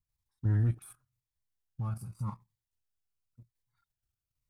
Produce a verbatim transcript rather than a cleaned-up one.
minutes. Ouais, c'est ça.